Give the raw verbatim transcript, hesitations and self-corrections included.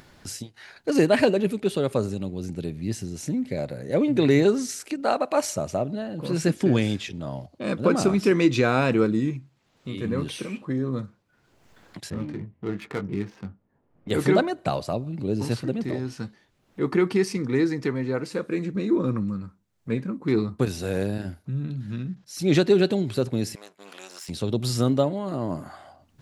Assim. Quer dizer, na realidade, eu vi o pessoal já fazendo algumas entrevistas assim, cara. É o Uhum. inglês que dá pra passar, sabe, né? Não Com precisa ser certeza. fluente, não. É, Mas é pode ser um massa. intermediário ali, entendeu? Que Isso. tranquilo. Não Sim. tem dor de cabeça. E é Eu creio, fundamental, sabe? O inglês com assim, é fundamental. certeza. Eu creio que esse inglês intermediário você aprende meio ano, mano. Bem tranquilo. Pois é. Uhum. Sim, eu já tenho, eu já tenho um certo conhecimento do inglês, assim, só que eu tô precisando dar uma,